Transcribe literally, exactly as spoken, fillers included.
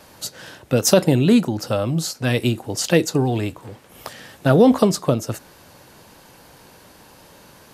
But certainly in legal terms, they're equal. States are all equal. Now, one consequence of